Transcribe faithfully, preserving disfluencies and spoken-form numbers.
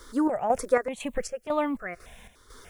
You are altogether too particular and prim.